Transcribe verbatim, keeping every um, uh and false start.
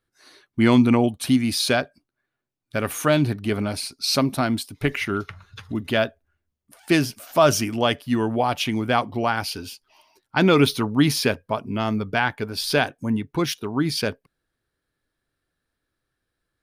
We owned an old T V set that a friend had given us. Sometimes the picture would get fizz, fuzzy like you were watching without glasses. I noticed a reset button on the back of the set. When you push the reset